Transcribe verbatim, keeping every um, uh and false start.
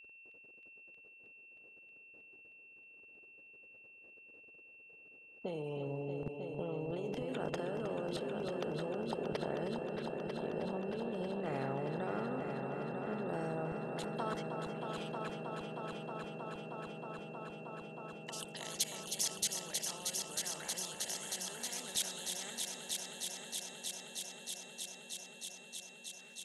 Thì ừ, lý thuyết là thế thôi chứ tình huống cụ thể chị cũng không biết như thế nào đó, nên là